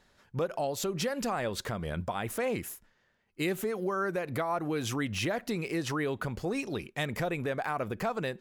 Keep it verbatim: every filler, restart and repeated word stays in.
but also Gentiles come in by faith. If it were that God was rejecting Israel completely and cutting them out of the covenant,